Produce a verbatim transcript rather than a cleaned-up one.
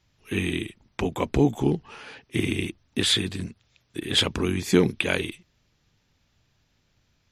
eh, pouco a pouco eh, ese, esa prohibición que hai